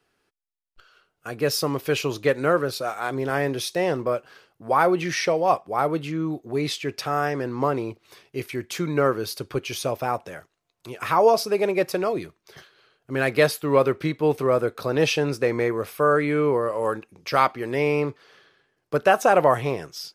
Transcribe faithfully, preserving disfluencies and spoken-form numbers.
I guess some officials get nervous. I, I mean, I understand, but why would you show up? Why would you waste your time and money if you're too nervous to put yourself out there? How else are they going to get to know you? I mean, I guess through other people, through other clinicians, they may refer you or, or drop your name, but that's out of our hands.